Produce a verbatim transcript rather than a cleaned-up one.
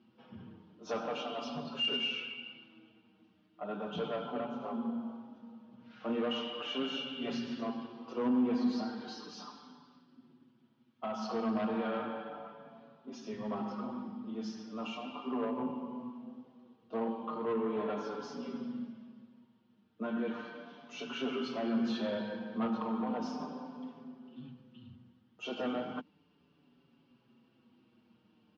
Zaprasza nas pod krzyż. Ale dlaczego akurat tam? Ponieważ krzyż jest to tron Jezusa Chrystusa. A skoro Maryja jest Jego matką i jest naszą królową, to króluje razem z Nim. Najpierw przy krzyżu stając się Matką Bolesną. Przytem